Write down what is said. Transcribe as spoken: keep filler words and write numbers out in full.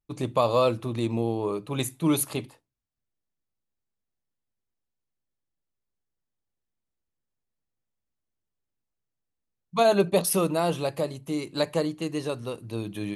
toutes les paroles, tous les mots, euh, tous les, tout le script. Bah, le personnage, la qualité, la qualité déjà de, de- de-